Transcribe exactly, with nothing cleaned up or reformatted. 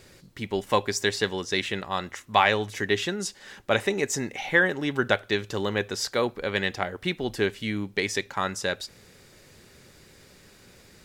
people focus their civilization on vile traditions, but I think it's inherently reductive to limit the scope of an entire people to a few basic concepts.